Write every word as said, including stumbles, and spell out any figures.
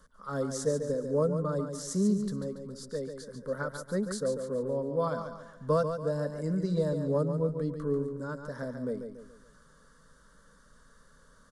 I said that one might seem to make mistakes, and perhaps think so for a long while, but that in the end one would be proved not to have made.